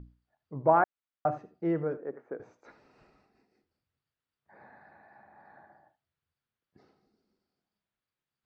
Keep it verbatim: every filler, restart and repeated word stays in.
Why does evil exist?